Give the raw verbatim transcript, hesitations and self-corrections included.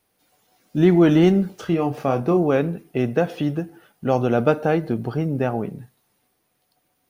Llywelyn triompha d'Owain et d'Afydd lors de la bataille de Bryn Derwin.